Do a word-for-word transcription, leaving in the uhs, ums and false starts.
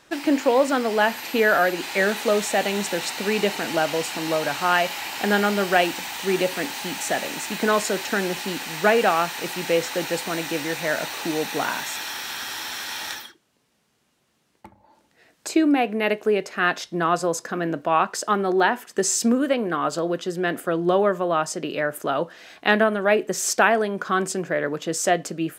The controls on the left here are the airflow settings. There's three different levels from low to high, and then on the right, three different heat settings. You can also turn the heat right off if you basically just want to give your hair a cool blast. Two magnetically attached nozzles come in the box. On the left, the smoothing nozzle, which is meant for lower velocity airflow, and on the right, the styling concentrator, which is said to be